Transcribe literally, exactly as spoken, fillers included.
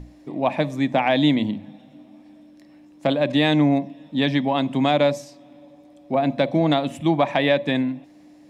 وحفظ تعاليمه. فالأديان يجب أن تمارس وأن تكون أسلوب حياة